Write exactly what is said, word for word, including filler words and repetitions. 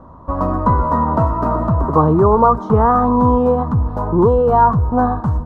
Твое молчание неясно,